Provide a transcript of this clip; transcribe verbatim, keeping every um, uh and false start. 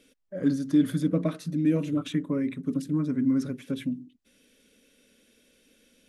elles étaient, elles faisaient pas partie des meilleures du marché, quoi, et que potentiellement elles avaient une mauvaise réputation.